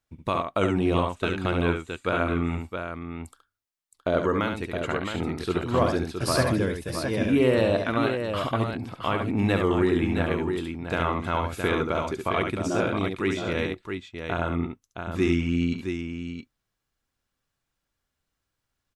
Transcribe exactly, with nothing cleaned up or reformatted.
but only after kind of um, um, uh, romantic attraction sort of comes right. into play. A secondary thing. Yeah, yeah. and I, yeah. I, I, I never really nailed really down how I feel about it, but I can certainly appreciate, appreciate um, um, the the